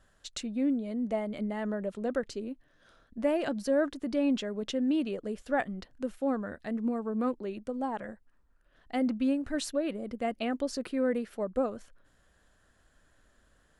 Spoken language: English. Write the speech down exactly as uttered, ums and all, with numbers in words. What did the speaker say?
to Union, then enamored of liberty, they observed the danger which immediately threatened the former and more remotely the latter, and being persuaded that ample security for both